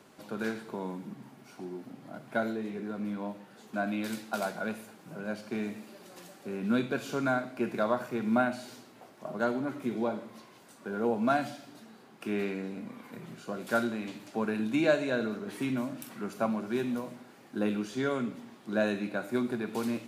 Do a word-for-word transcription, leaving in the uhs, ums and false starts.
con su alcalde y querido amigo Daniel a la cabeza. La verdad es que eh, no hay persona que trabaje más, habrá algunos que igual, pero luego más que eh, su alcalde por el día a día de los vecinos. Lo estamos viendo, la ilusión, la dedicación que le pone